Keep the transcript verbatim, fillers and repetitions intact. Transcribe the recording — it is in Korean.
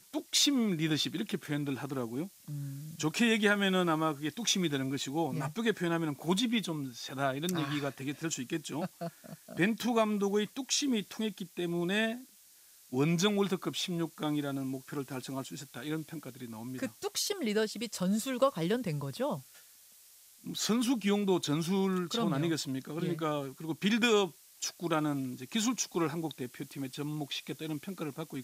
뚝심 리더십 이렇게 표현들 하더라고요. 음. 좋게 얘기하면은 아마 그게 뚝심이 되는 것이고 예. 나쁘게 표현하면은 고집이 좀 세다 이런 아. 얘기가 되게 될 수 있겠죠. 벤투 감독의 뚝심이 통했기 때문에 원정 월드컵 십육 강이라는 목표를 달성할 수 있었다 이런 평가들이 나옵니다. 그 뚝심 리더십이 전술과 관련된 거죠? 선수 기용도 전술 차원 아니겠습니까? 그러니까 예. 그리고 빌드업 축구라는 이제 기술 축구를 한국 대표팀에 접목시켰다 이런 평가를 받고 있고